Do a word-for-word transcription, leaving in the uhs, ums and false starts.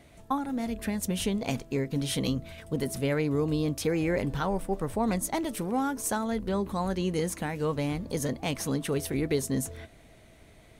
Automatic transmission and air conditioning. With its very roomy interior and powerful performance and its rock-solid build quality, this cargo van is an excellent choice for your business.